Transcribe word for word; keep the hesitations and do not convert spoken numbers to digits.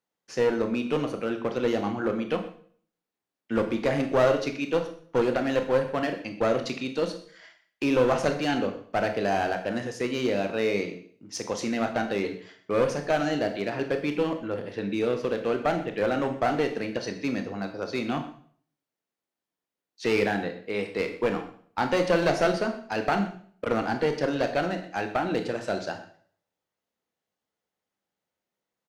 Ese es el lomito, nosotros el corte le llamamos lomito. Lo picas en cuadros chiquitos, pollo también le puedes poner en cuadros chiquitos y lo vas salteando para que la, la carne se selle y agarre, se cocine bastante bien. Luego esa carne la tiras al pepito, los encendidos sobre todo el pan, te estoy hablando de un pan de treinta centímetros, una cosa así, ¿no? Sí, grande. Este, bueno, antes de echarle la salsa al pan, perdón, antes de echarle la carne al pan le echas la salsa.